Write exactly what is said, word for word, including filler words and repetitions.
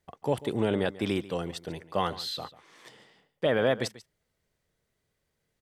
kohti unelmia tilitoimistoni kanssa. www